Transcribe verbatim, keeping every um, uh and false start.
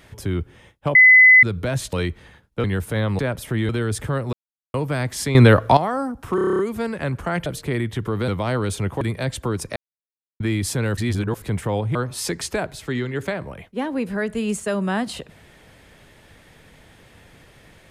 to help the best in your family. Steps for you. There is currently no vaccine. There are proven and practical steps, Katie, to prevent the virus, and according to experts at the Center for Disease and Control, here are six steps for you and your family. Yeah, we've heard these so much.